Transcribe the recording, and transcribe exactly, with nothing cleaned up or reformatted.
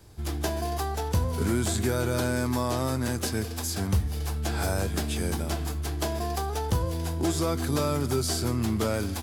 Rüzgara emanet ettim her kelam. Uzaklardasın belki.